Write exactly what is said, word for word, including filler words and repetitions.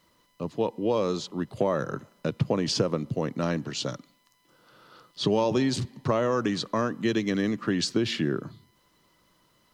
of what was required at twenty-seven point nine percent. So while these priorities aren't getting an increase this year,